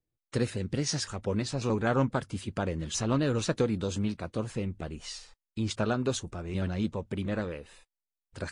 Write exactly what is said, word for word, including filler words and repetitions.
Trece empresas japonesas lograron participar en el Salón Eurosatori dos mil catorce en París, instalando su pabellón ahí por primera vez. Tras